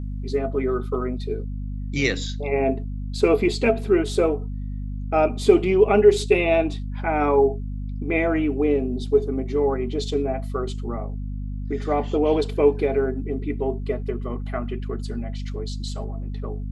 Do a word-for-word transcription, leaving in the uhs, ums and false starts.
example you're referring to. Yes. And so if you step through, so um, so do you understand how Mary wins with a majority just in that first row? We drop the lowest vote getter and people get their vote counted towards their next choice and so on until